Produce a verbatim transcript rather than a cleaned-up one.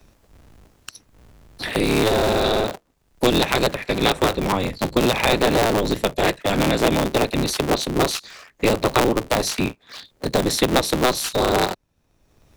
هي كل حاجه تحتاج لها في وقت معين، وكل حاجه لها الوظيفه بتاعتها. يعني انا زي ما قلت لك ان السي بلس بلس هي التطور بتاع السي. طب السي بلس بلس